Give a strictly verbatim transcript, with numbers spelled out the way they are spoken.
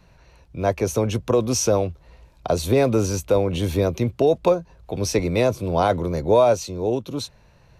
na questão de produção. As vendas estão de vento em popa, como segmentos no agronegócio e em outros,